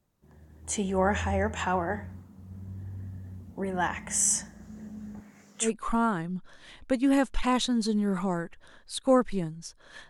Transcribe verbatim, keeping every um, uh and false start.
to your higher power. Relax. A crime, but you have passions in your heart, scorpions.